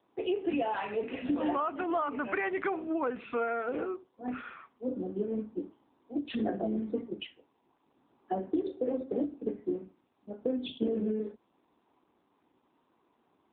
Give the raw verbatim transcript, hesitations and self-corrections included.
И пряник. Ладно, ладно, пряников больше. Вот мы делаем путь. Лучше на цепочку. А здесь просто распределим. На пальчики.